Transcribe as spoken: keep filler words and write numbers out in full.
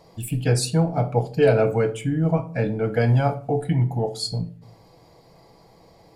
Modification apportée à la voiture, elle ne gagna aucune course.